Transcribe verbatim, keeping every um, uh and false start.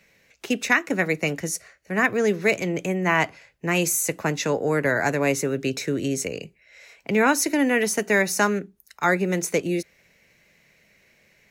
keep track of everything because they're not really written in that nice sequential order. Otherwise, it would be too easy. And you're also going to notice that there are some arguments that use